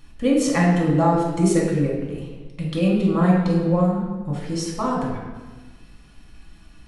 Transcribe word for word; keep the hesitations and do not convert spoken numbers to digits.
Prince Andrew laughed disagreeably, again reminding one of his father.